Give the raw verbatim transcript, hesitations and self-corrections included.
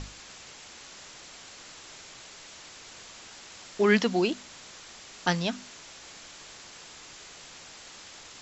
올드보이? 아니야?